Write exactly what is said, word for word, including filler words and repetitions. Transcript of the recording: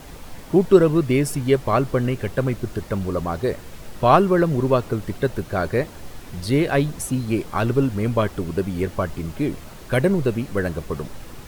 கூட்டுறவு தேசிய பால்பண்ணை கட்டமைப்பு திட்டம் மூலமாக பால்வளம் உருவாக்கல் திட்டத்துக்காக ஜேஐசிஏ அலுவல் மேம்பாட்டு உதவி ஏற்பாட்டின் கீழ் கடனுதவி வழங்கப்படும்.